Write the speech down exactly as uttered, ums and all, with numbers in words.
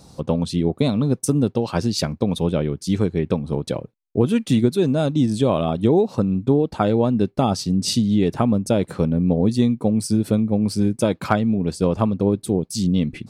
东西，我跟你讲，那个真的都还是想动手脚，有机会可以动手脚的。我就举个最简单的例子就好啦，有很多台湾的大型企业，他们在可能某一间公司分公司在开幕的时候，他们都会做纪念品。